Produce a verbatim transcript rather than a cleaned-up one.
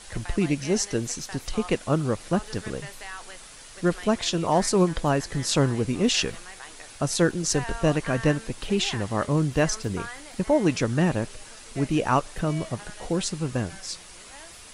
complete existence is to take it unreflectively. Reflection also implies concern with the issue, a certain sympathetic identification of our own destiny, if only dramatic, with the outcome of the course of events.